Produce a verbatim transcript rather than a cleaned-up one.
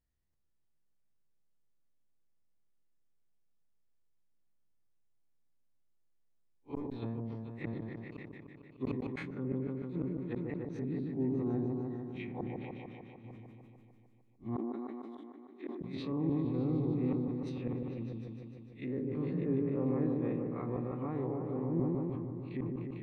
Agora vai,